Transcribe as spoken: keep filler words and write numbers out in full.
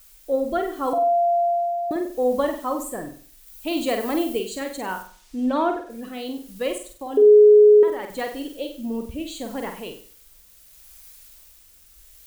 Oberhausen Oberhausen हे Germany देशाच्या north Rhine वेस्टफॅलिन राज्यातील एक मोठे शहर आहे.